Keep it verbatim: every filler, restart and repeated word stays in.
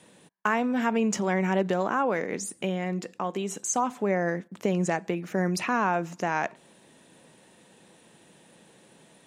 I'm having to learn how to bill hours and all these software things that big firms have that